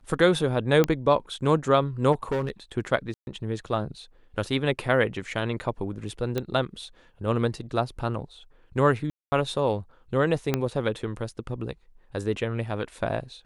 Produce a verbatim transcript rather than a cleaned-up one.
Fragoso had no big box, nor drum, nor cornet to attract the attention of his clients, not even a carriage of shining copper with resplendent lamps and ornamented glass panels, nor a huge parasol, nor anything whatever to impress the public, as they generally have at fairs.